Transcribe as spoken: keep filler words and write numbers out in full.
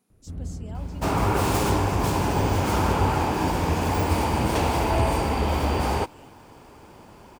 especials i